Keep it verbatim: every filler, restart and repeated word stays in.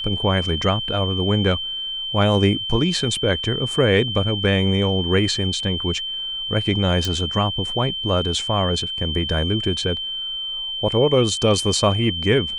and quietly dropped out of the window, while the police inspector, afraid but obeying the old race instinct which recognizes a drop of white blood as far as it can be diluted, said, "What orders does the Sahib give?"